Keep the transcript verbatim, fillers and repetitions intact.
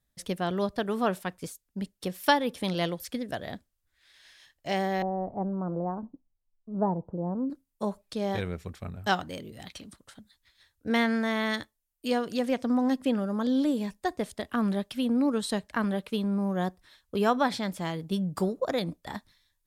skriva låtar, då var det faktiskt mycket färre kvinnliga låtskrivare eh, än manliga. Verkligen. Och, eh, är det väl fortfarande? Ja, det är det ju verkligen fortfarande. Men eh, jag, jag vet att många kvinnor, de har letat efter andra kvinnor och sökt andra kvinnor. Att, och jag har bara känt så här, det går inte.